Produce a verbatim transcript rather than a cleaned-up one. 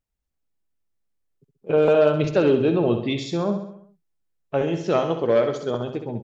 Eh, mi sta deludendo moltissimo. All'inizio dell'anno però ero estremamente con-